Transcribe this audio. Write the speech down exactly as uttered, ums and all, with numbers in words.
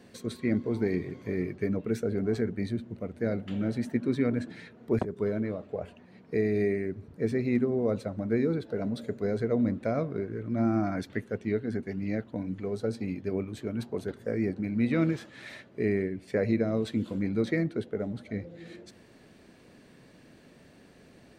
estos tiempos de, de, de no prestación de servicios por parte de algunas instituciones, pues se puedan evacuar. Eh, ese giro al San Juan de Dios esperamos que pueda ser aumentado. Era una expectativa que se tenía con glosas y devoluciones por cerca de diez mil millones, eh, se ha girado cinco mil doscientos, esperamos que